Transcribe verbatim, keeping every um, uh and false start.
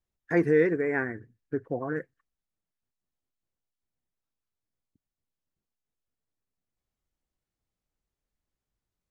thay thế được a i hơi khó đấy.